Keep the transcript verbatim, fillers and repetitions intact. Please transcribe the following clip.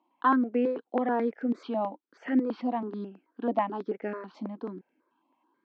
आं बे अराय खोमसियाव साननि सोरांनि रोदा नागिरगासिनो दं।